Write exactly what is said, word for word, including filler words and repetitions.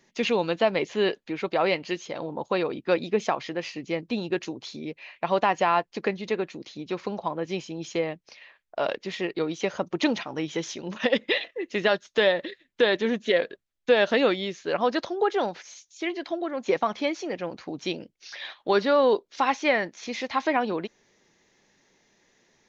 就是我们在每次比如说表演之前，我们会有一个一个小时的时间定一个主题，然后大家就根据这个主题就疯狂的进行一些呃就是有一些很不正常的一些行为就叫对对就是解对很有意思，然后就通过这种其实就通过这种解放天性的这种途径，我就发现其实它非常有利